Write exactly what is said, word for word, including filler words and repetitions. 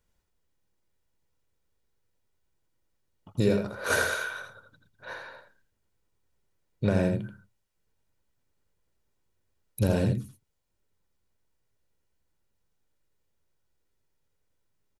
Ja. Nein. Nein.